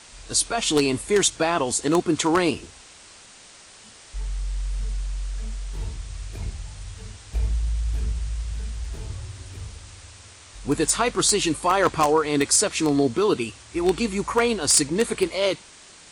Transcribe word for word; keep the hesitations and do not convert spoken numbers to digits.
especially in fierce battles in open terrain. With its high-precision firepower and exceptional mobility, it will give Ukraine a significant edge.